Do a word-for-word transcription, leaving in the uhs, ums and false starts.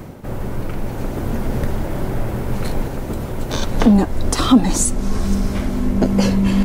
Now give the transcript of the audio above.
No, Thomas.